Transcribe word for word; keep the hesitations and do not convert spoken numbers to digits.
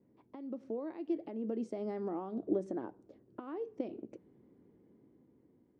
And before I get anybody saying I'm wrong, listen up. I think